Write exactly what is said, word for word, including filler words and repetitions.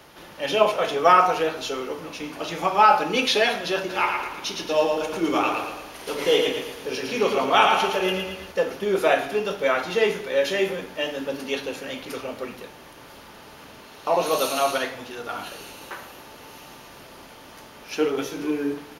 En zelfs als je water zegt, dat zullen we ook nog zien, als je van water niks zegt, dan zegt hij, ah, ik zie het al, dat is puur water. Dat betekent, er is een kilogram water zit erin, temperatuur vijfentwintig, pH zeven, pH zeven en met een dichtheid van één kilogram per liter. Alles wat er van afwijkt moet je dat aangeven. Zullen we...